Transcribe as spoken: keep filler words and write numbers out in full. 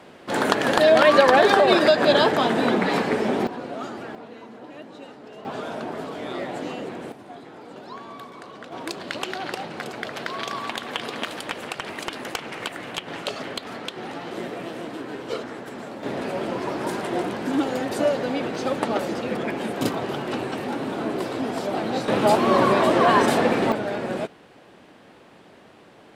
Mine's a rental. I already looked it up on him. No, that's it. Let me even choke on it too.